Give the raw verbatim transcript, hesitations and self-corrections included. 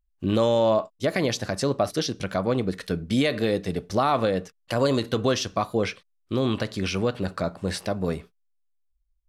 Но я, конечно, хотел послушать про кого-нибудь, кто бегает или плавает, кого-нибудь, кто больше похож, ну, на таких животных, как мы с тобой.